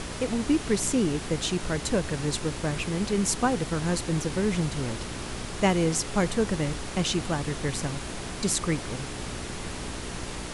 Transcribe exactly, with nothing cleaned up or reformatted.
It will be perceived that she partook of this refreshment in spite of her husband's aversion to it. That is, partook of it, as she flattered herself, discreetly.